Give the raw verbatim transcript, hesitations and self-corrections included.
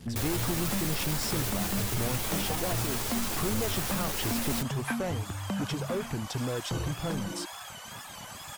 Vehicle with finishing simpler and more efficient. Pre-measured pouches fit into a frame, which is open to merge the components.